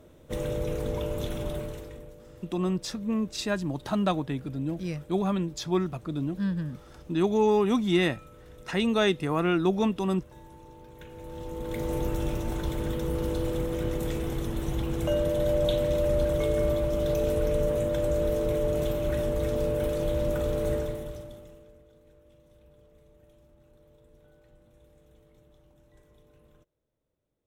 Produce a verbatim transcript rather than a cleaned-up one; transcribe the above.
또는 청취하지 못한다고 돼 있거든요. 예. 요거 하면 처벌을 받거든요. 음흠. 근데 요거 여기에 타인과의 대화를 녹음 또는